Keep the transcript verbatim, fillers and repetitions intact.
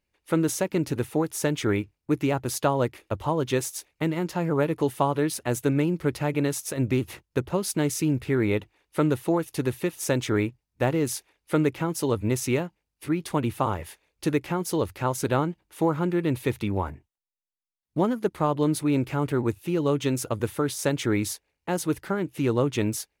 From the second to the fourth century, with the apostolic, apologists, and anti-heretical fathers as the main protagonists, and b. the post-Nicene period, from the fourth to the fifth century, that is, from the Council of Nicaea, three twenty-five, to the Council of Chalcedon, four hundred fifty-one. One of the problems we encounter with theologians of the first centuries, as with current theologians,